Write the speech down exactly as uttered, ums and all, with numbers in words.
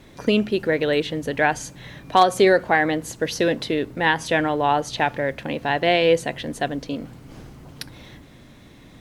Clean Peak regulations address policy requirements pursuant to Mass General Laws, Chapter twenty-five A, Section seventeen.